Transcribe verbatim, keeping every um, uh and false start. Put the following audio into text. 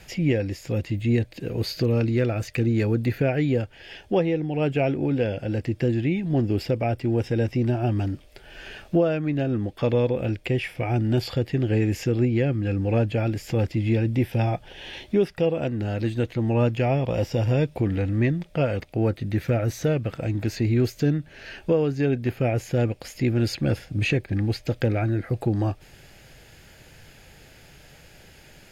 لاستراتيجية أستراليا العسكرية والدفاعية، وهي المراجعة الأولى التي تجري منذ سبعة وثلاثين عاما. ومن المقرر الكشف عن نسخة غير سرية من المراجعة الاستراتيجية للدفاع. يذكر أن لجنة المراجعة رأسها كل من قائد قوة الدفاع السابق أنجس هيوستن ووزير الدفاع السابق ستيفن سميث بشكل مستقل عن الحكومة.